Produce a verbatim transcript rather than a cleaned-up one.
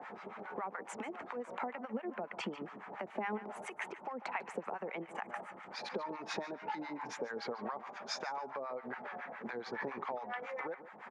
Robert Smith was part of the litterbug team that found sixty-four types of other insects. Stone centipedes, there's a rough stowbug, there's a thing called thrip,